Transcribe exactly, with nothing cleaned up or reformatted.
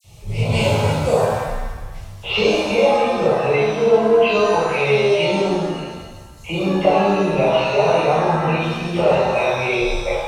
Sí, he visto, he visto mucho porque tiene un, tiene un timing y velocidad, digamos, muy distinto a la que